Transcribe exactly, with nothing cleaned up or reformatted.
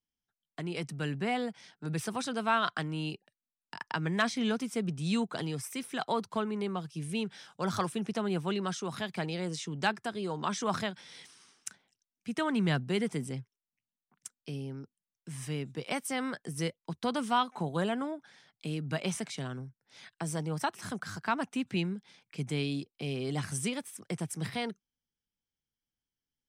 אני אתבלבל, ובסופו של דבר אני, המנה שלי לא תצא בדיוק, אני אוסיף לה עוד כל מיני מרכיבים, או לחלופין פתאום אני אבוא לי משהו אחר, כי אני אראה איזשהו דג טרי או משהו אחר, פתאום אני מאבדת את זה. ובעצם זה אותו דבר קורה לנו בעסק שלנו. אז אני רוצה לתת לכם ככה כמה טיפים, כדי להחזיר את עצמכם